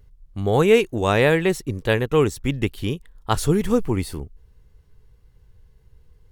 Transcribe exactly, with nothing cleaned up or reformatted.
মই এই ৱায়াৰলেছ ইণ্টাৰনেটৰ স্পীড দেখি আচৰিত হৈ পৰিছোঁ।